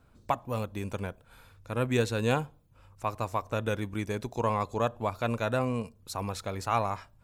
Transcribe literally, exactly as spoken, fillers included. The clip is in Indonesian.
tepat banget di internet. Karena biasanya fakta-fakta dari berita itu kurang akurat, bahkan kadang sama sekali salah.